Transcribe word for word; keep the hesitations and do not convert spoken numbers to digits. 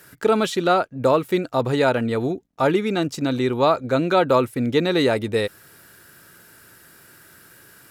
Vikramshila dolphin ಅಭಯಾರಣ್ಯವು ಅಳಿವಿನಂಚಿನಲ್ಲಿರುವ Ganga ಡಾಲ್ಫಿನ್ಗೆ ನೆಲೆಯಾಗಿದೆ.